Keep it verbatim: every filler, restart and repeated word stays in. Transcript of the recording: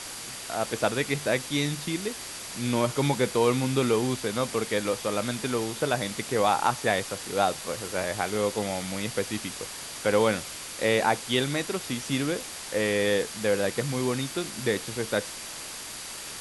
a pesar de que está aquí en Chile, no es como que todo el mundo lo use, ¿no? Porque lo, solamente lo usa la gente que va hacia esa ciudad, pues, o sea, es algo como muy específico. Pero bueno, eh, aquí el metro sí sirve, eh, de verdad que es muy bonito. De hecho, se está